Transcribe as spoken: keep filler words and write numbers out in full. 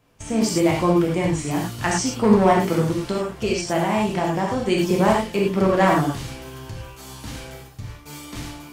de la competencia, así como al productor, que estará encargado de llevar el programa.